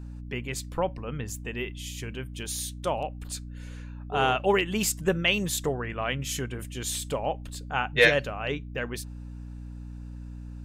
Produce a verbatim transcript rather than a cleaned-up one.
biggest problem is that it should have just stopped. Uh, or at least the main storyline should have just stopped at yeah. Jedi. There was